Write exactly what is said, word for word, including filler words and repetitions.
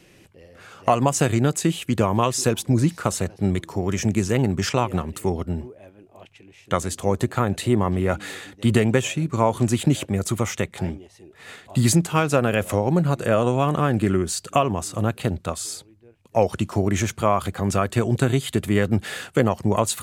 Almas erinnert sich, wie damals selbst Musikkassetten mit kurdischen Gesängen beschlagnahmt wurden. Das ist heute kein Thema mehr. Die Denkbeşi brauchen sich nicht mehr zu verstecken. Diesen Teil seiner Reformen hat Erdogan eingelöst. Almas anerkennt das. Auch die kurdische Sprache kann seither unterrichtet werden, wenn auch nur als